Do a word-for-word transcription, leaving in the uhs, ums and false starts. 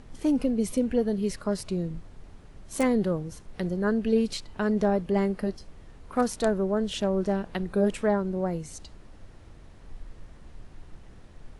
Nothing can be simpler than his costume. Sandals, and an unbleached, undyed blanket, crossed over one shoulder and girt round the waist.